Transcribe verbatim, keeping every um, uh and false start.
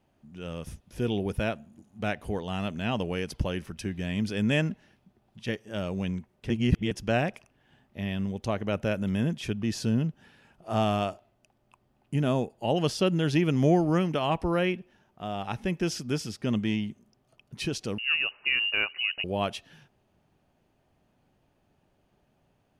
uh, fiddle with that backcourt lineup now, the way it's played for two games. And then uh, when K G gets back, and we'll talk about that in a minute, should be soon, uh, you know, all of a sudden there's even more room to operate. Uh, I think this this is going to be just a watch.